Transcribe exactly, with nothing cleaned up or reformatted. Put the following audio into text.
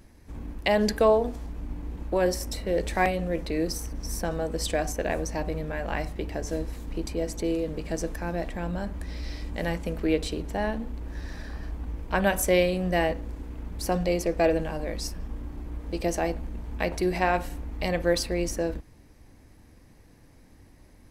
end goal was to try and reduce some of the stress that I was having in my life because of P T S D and because of combat trauma, and I think we achieved that. I'm not saying that some days are better than others, because I, I do have anniversaries of